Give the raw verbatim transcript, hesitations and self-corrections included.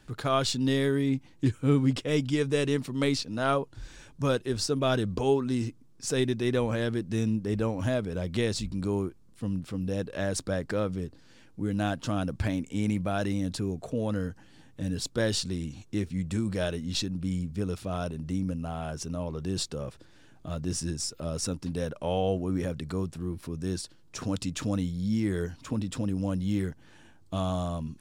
precautionary. We can't give that information out. But if somebody boldly say that they don't have it, then they don't have it. I guess you can go from, from that aspect of it. We're not trying to paint anybody into a corner, and especially if you do got it, you shouldn't be vilified and demonized and all of this stuff. Uh, this is uh, something that all we have to go through for this twenty twenty year, twenty twenty-one year. Um,